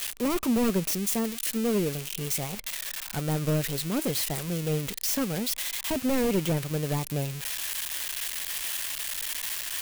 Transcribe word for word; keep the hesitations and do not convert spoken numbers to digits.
Locke Morganson sounded familiarly, he said. A member of his mother's family named Summers had married a gentleman of that name.